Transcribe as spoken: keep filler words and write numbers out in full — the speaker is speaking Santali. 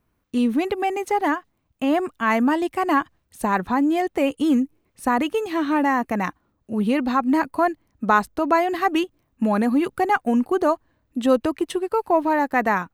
ᱤᱵᱷᱮᱱᱴ ᱢᱮᱹᱱᱮᱡᱟᱨᱟᱜ ᱮᱢ ᱟᱭᱢᱟ ᱞᱮᱠᱟᱱᱟᱜ ᱥᱟᱨᱵᱷᱟᱨ ᱧᱮᱞᱛᱮ ᱤᱧ ᱥᱟᱹᱨᱤᱜᱮᱧ ᱦᱟᱦᱟᱲᱟ ᱟᱠᱟᱱᱟ ᱾ ᱩᱭᱦᱟᱹᱨ ᱵᱷᱟᱵᱱᱟ ᱠᱷᱚᱱ ᱵᱟᱥᱛᱚᱵᱟᱭᱚᱱ ᱦᱟᱹᱵᱤᱡ, ᱢᱚᱱᱮ ᱦᱩᱭᱩᱜ ᱠᱟᱱᱟ ᱩᱱᱠᱩ ᱫᱚ ᱡᱚᱛᱚ ᱠᱤᱪᱷᱩ ᱜᱮᱠᱚ ᱠᱚᱵᱷᱟᱨ ᱟᱠᱟᱫᱟ ᱾